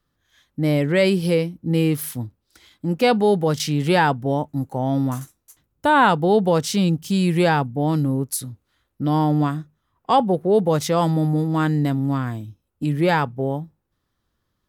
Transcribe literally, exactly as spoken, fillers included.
na-ere ihe n'efu nke bụ ụbọchị iri abụọ nke ọnwa. Taa bụ ụbọchị nke iri abụọ na otu n'ọnwa. Ọ bụkwa ụbọchị ọmụmụ nwanne m nwaanyị iri abụọ